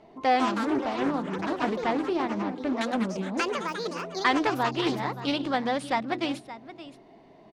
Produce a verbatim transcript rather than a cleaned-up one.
த்த நம்மளும் பெறணும் அப்படின்னா, அது கல்வியால மட்டும் தாங்க முடியும். அந்த வகையில அந்த வகையில இன்னைக்கு வந்த சர்வதேச